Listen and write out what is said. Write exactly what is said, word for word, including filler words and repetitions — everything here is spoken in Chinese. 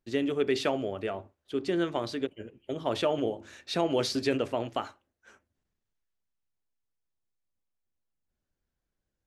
时间就会被消磨掉。就健身房是个很很好消磨消磨时间的方法。